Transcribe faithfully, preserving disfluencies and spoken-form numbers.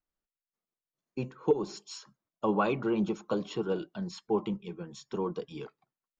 It hosts a wide range of cultural and sporting events throughout the year.